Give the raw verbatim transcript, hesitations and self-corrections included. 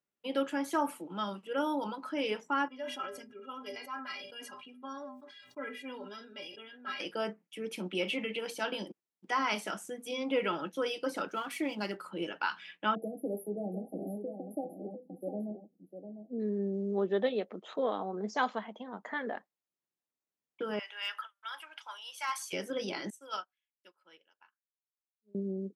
因为都穿校服嘛，我觉得我们可以花比较少的钱，比如说给大家买一个小披风，或者是我们每一个人买一个就是挺别致的这个小领带、小丝巾这种，做一个小装饰应该就可以了吧。然后整体的服装我们可能做成校服，你觉得呢？你觉得呢？嗯，我觉得也不错，我们校服还挺好看的。对对，可能就是统一一下鞋子的颜色就可以了吧。嗯，